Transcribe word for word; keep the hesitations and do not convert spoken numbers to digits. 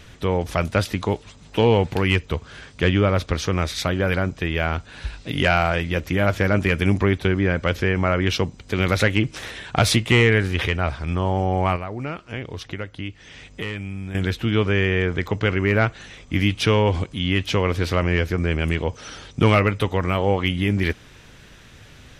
todo fantástico, todo proyecto que ayuda a las personas a salir adelante y a, y, a, y a tirar hacia adelante y a tener un proyecto de vida, me parece maravilloso tenerlas aquí. Así que les dije, nada, no a la una, ¿eh? Os quiero aquí en el estudio de, de Cope Rivera, y dicho y hecho gracias a la mediación de mi amigo don Alberto Cornago Guillén, director.